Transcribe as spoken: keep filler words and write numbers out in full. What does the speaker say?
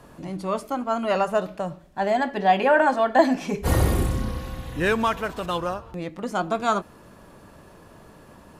నేను చూస్తాను పద, నువ్వు ఎలా సర్దుతావు. అదేనా రెడీ అవ్వడం చూడడానికి. ఏం మాట్లాడుతున్నావురా? ఎప్పుడు సర్దం కాదు.